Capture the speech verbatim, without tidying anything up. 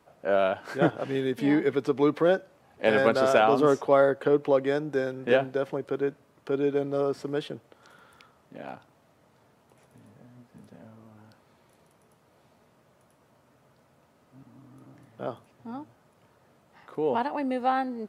Uh, yeah, I mean, if you yeah. if it's a blueprint and, and a bunch uh, of sounds, those are required code plugin, then, then yeah. definitely put it put it in the submission. Yeah. Oh. Well, cool. Why don't we move on